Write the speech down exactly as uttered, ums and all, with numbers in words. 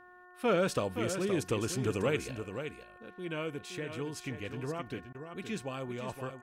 First, obviously, First, is to listen to the radio. To the radio. But we know that schedules can get interrupted, which is why we offer